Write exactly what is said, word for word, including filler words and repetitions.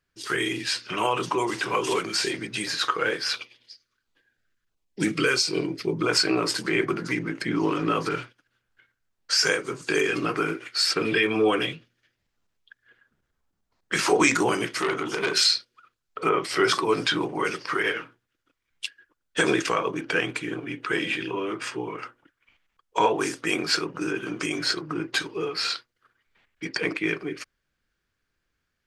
praise, and all the glory to our Lord and Savior, Jesus Christ. We bless him for blessing us to be able to be with you on another Sabbath day, another Sunday morning. Before we go any further, let us uh, first go into a word of prayer. Heavenly Father, we thank you and we praise you, Lord, for always being so good and being so good to us. We thank you, Heavenly Father.